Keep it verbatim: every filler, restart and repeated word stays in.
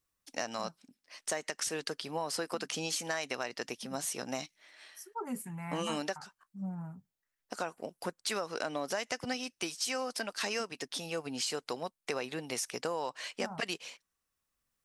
あの、あ、在宅するときもそういうこと気にしないで割とできますよね。そうですね。なんうん、だかか、うん。だからここっちは、あの、在宅の日って一応その火曜日と金曜日にしようと思ってはいるんですけど、やっぱはり